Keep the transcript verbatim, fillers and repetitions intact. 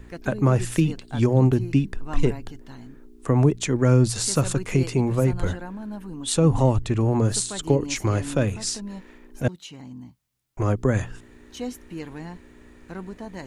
At my feet yawned a deep pit, from which arose a suffocating vapor, so hot it almost scorched my face and my breath.